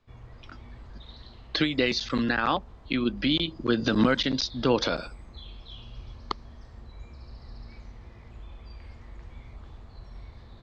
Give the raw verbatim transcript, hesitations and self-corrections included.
Three days from now he would be with the merchant's daughter.